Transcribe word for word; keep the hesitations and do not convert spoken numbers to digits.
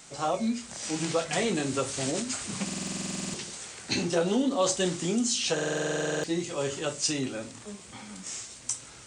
haben und über einen davon, der nun aus dem Dienst scheidet, will ich euch erzählen.